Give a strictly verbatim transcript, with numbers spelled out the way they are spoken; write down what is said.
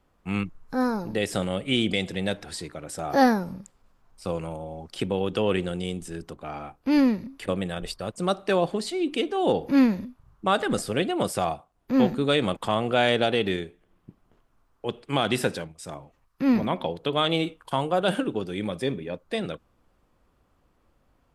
うん。うん。で、その、いいイベントになってほしいからさ、うん。その、希望通りの人数とか、うん。興味のある人集まってはほしいけど、うん。まあでもそれでもさ、うん。僕が今考えられる、お、まあリサちゃんもさ、うん。もうなんかお互いに考えられることを今全部やってんだ